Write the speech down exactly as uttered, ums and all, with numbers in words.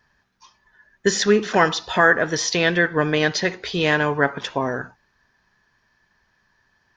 The suite forms part of the standard Romantic piano repertoire.